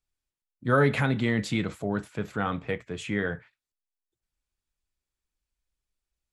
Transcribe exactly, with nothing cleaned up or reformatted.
you're already kind of guaranteed a fourth, fifth round pick this year.